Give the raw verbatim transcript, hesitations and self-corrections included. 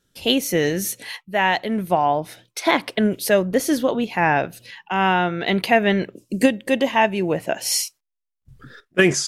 cases that involve tech. And so this is what we have. Um, and Kevin, good good to have you with us. Thanks.